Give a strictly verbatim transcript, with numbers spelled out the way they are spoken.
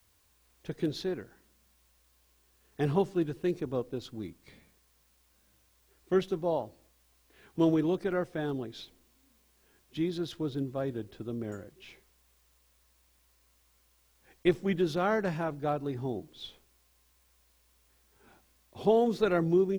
to consider and hopefully to think about this week. First of all, when we look at our families, Jesus was invited to the marriage. If we desire to have godly homes, homes that are moving